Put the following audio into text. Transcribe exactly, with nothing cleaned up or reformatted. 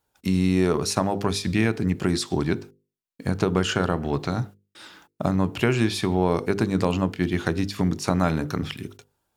И само по себе это не происходит. Это большая работа. Но прежде всего это не должно переходить в эмоциональный конфликт.